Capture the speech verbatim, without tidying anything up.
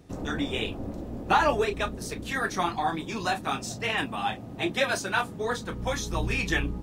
thirty-eight. That'll wake up the Securitron army you left on standby and give us enough force to push the Legion